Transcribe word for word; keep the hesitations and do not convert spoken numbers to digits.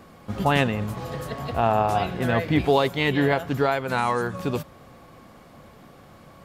planning. Uh, you know, people like Andrew have to drive an hour to the